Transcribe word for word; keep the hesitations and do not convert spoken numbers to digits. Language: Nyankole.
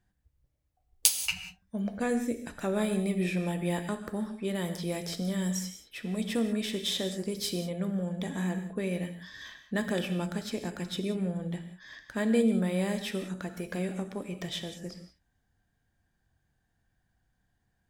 Omukazi akaba aine ebijuma bya apo by'erangi ya kinyaatsi. Kimwe ky'omu maisho kishazire kiine n'omunda aharikwera n'akajuma kakye akakiri omunda kandi enyima yaakyo akateekayo apo etashazire.